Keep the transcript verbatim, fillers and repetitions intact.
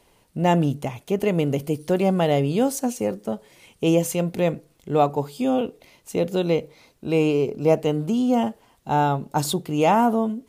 Namita. Qué tremenda, esta historia es maravillosa, ¿cierto? Ella siempre lo acogió, ¿cierto? Le, le, le atendía a, a su criado